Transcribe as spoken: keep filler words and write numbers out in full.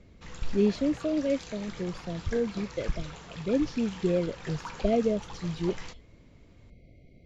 Les chansons restantes sont produites par Ben Chisgel au Spider Studio.